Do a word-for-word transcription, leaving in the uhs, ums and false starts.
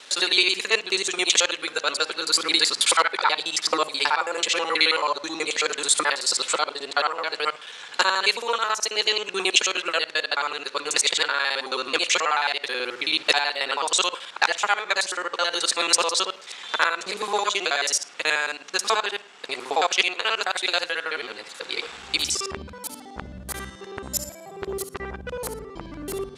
read that, and also I try my best to reply those comments also. Um, thank you for watching, guys, and that's about it. Thank you for watching, and I'll actually guys in the next video. Peace.